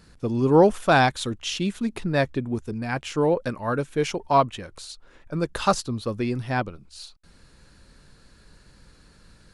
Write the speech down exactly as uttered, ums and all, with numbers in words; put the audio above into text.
The literal facts are chiefly connected with the natural and artificial objects and the customs of the inhabitants.